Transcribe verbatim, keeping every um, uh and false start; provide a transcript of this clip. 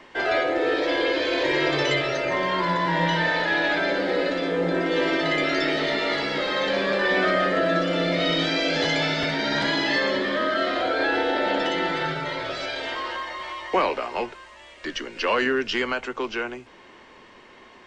Well, Donald, did you enjoy your geometrical journey?